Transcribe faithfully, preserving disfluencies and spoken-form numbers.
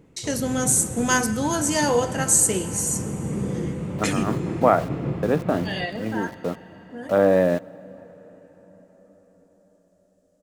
Umas, umas duas e a outra às seis. Uhum. Uai, interessante. É, me gusta. É.